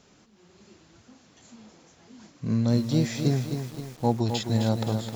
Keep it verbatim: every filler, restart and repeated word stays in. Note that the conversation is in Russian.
найди фильм облачный атлас